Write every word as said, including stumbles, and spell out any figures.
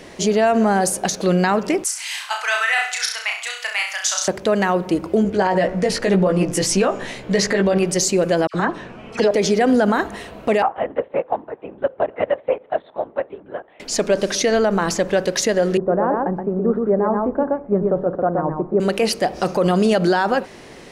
Girem els clubs nàutics. Aprovarem justament, juntament amb el sector nàutic un pla de descarbonització, descarbonització de la mà. Protegirem la mà, però hem de fer compatible, perquè de fet és compatible. La protecció de la mà, la protecció del litoral, en la indústria nàutica i en el sector nàutic. I amb aquesta economia blava